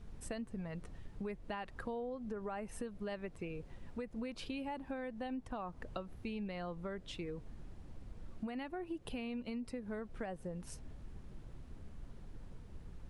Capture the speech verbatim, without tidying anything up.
sentiment, with that cold, derisive levity with which he had heard them talk of female virtue. Whenever he came into her presence,